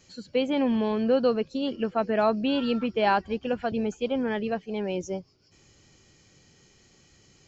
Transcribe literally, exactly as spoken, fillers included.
sospesa in un mondo dove chi lo fa per hobby riempie i teatri e chi lo fa di mestiere non arriva a fine mese.